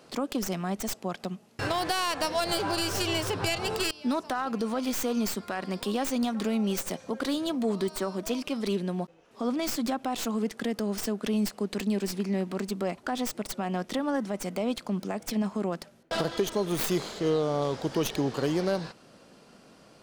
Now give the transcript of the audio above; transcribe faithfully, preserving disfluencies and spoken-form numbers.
років займається спортом. Ну да, доволі були сильні суперники. Ну так, доволі сильні суперники. Я зайняв друге місце. В Україні був до цього, тільки в Рівному. Головний суддя першого відкритого всеукраїнського турніру з вільної боротьби. Каже, спортсмени отримали двадцять дев'ять комплектів нагород. Практично з усіх куточків України